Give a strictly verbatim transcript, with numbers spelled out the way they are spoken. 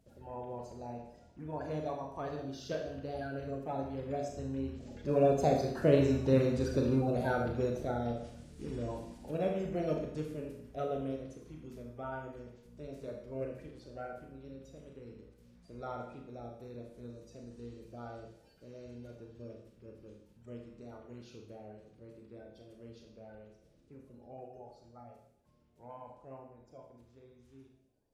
The mom wants to, like, you're going to hang out my party, they're going to be shutting them down, they're going to probably be arresting me, doing all types of crazy things just because we want to have a good time. You know, whenever you bring up a different element into people's environment, things that throw in people's environment, people get intimidated. There's a lot of people out there that feel intimidated by it. It ain't nothing but, but, but breaking down racial barriers, breaking down generation barriers. People from all walks of life. Ron Perlman talking to Jay-Z.